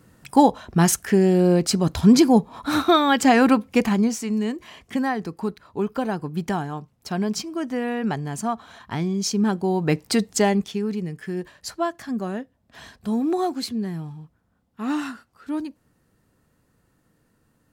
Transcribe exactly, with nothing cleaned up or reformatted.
마스크 집어 던지고 자유롭게 다닐 수 있는 그날도 곧 올 거라고 믿어요. 저는 친구들 만나서 안심하고 맥주잔 기울이는 그 소박한 걸 너무 하고 싶네요. 아, 그러니